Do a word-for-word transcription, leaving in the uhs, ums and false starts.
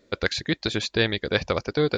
võetakse küttesüsteemiga tehtavate tööde